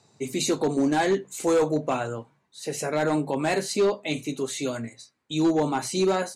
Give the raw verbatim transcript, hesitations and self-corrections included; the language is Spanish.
El edificio comunal fue ocupado, se cerraron comercio e instituciones y hubo masivas